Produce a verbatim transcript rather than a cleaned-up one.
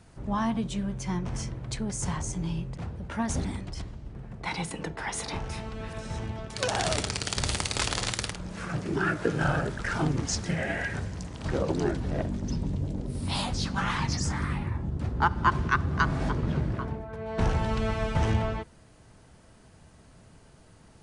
Why did you attempt to assassinate the president? That isn't the president. From my blood comes death. Go, my pet. Fetch what I desire.